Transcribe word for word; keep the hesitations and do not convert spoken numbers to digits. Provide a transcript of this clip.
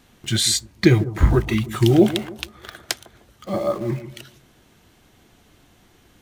which is still pretty cool. Um,